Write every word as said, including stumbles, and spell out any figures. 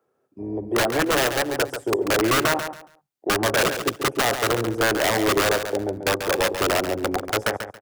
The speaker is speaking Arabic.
بيعملوا أغاني بس قليلة، وما بقتش بتطلع ترند زي الأول، ولا ترند ضجة برضه، لأن اللي مكتسح